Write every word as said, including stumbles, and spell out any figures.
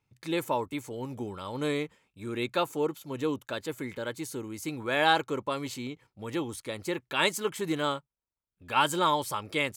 इतले फावटीं phone घुंवडावनय eureka Forbes म्हज्या उदकाच्या फिल्टराची सर्विसींग वेळार करपाविशीं म्हज्या हुस्क्यांचेर कांयच लक्ष दिना. गांजलां हांव सामकेंच.